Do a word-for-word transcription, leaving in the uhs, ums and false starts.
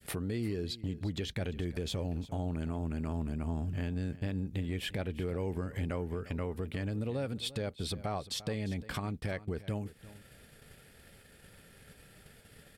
for me is we just got to do this on, on and on and on and on. And, and, and you just got to do it over and over and over again. And the eleventh step is about staying in contact with, don't